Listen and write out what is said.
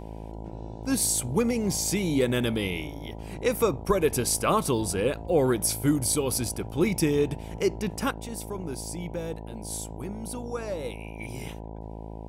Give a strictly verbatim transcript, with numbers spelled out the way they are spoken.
The swimming sea anemone. If a predator startles it, or its food source is depleted, it detaches from the seabed and swims away.